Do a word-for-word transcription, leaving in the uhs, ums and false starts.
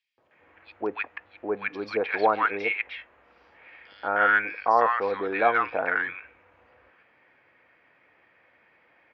with with, with just one H, and also the long time.